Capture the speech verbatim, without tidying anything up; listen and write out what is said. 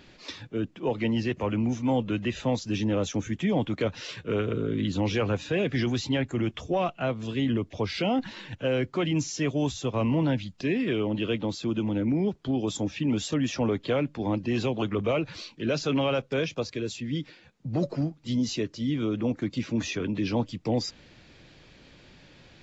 euh, organisé par le mouvement de défense des générations futures. En tout cas, euh, ils en gèrent l'affaire. Et puis je vous signale que le trois avril prochain, euh, Colin Serrault sera mon invité euh, en direct dans C O deux Mon Amour pour son film Solution locale pour un désordre global. Et là, ça donnera la pêche parce qu'elle a suivi beaucoup d'initiatives donc qui fonctionnent, des gens qui pensent